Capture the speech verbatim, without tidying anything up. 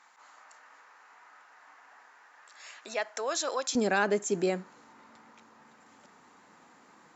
я тоже очень рада тебе